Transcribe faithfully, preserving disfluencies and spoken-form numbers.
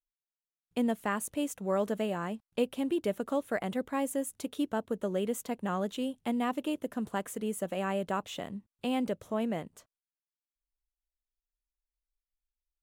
In the fast-paced world of A I, it can be difficult for enterprises to keep up with the latest technology and navigate the complexities of A I adoption and deployment.